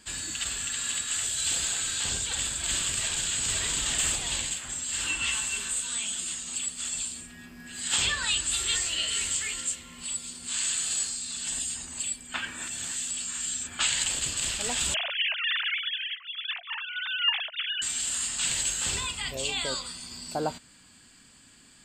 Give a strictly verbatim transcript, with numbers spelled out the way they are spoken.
Kalah.